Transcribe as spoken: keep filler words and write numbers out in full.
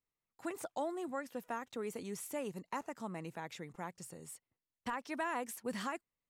Quince only works with factories that use safe and ethical manufacturing practices. Pack your bags with high